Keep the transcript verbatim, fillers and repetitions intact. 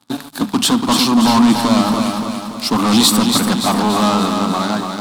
que potser per sort l'única surrealista, perquè parlo de, de Maragall,